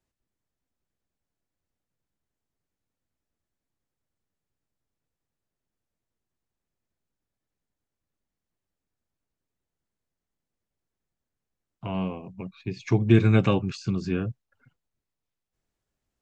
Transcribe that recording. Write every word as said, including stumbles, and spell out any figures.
Aa, bak siz çok derine dalmışsınız ya.